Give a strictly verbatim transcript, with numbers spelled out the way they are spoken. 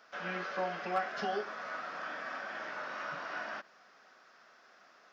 New from Blackpool.